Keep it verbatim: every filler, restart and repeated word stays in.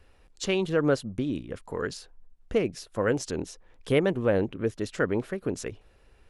Change there must be, of course. Pigs, for instance, came and went with disturbing frequency.